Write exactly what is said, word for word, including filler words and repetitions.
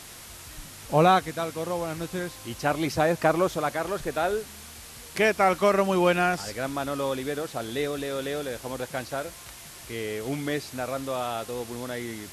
Hola, ¿qué tal, Corro? Buenas noches. Y Charly Sáez, Carlos. Hola, Carlos, ¿qué tal? ¿Qué tal, Corro? Muy buenas. Al gran Manolo Oliveros, al Leo, Leo, Leo, le dejamos descansar, que un mes narrando a todo pulmón ahí